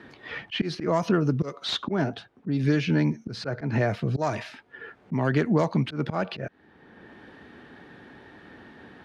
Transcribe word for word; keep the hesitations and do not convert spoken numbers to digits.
She's the author of the book Squint, Revisioning the Second Half of Life. Margit, welcome to the podcast.